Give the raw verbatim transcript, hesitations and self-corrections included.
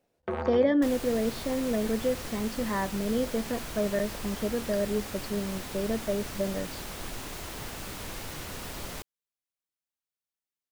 Data manipulation languages tend to have many different flavors and capabilities between database vendors.